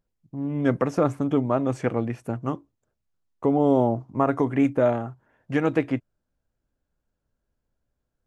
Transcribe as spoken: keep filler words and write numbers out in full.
Mm, Me parece bastante humano y realista, ¿no? Como Marco grita, yo no te quité.